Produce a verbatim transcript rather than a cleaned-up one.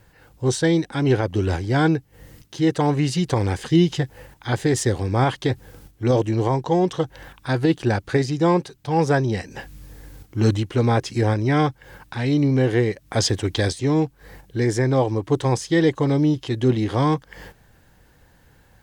Hossein Amir Abdollahian, qui est en visite en Afrique, a fait ces remarques lors d'une rencontre avec la présidente tanzanienne. Le diplomate iranien a énuméré à cette occasion les énormes potentiels économiques de l'Iran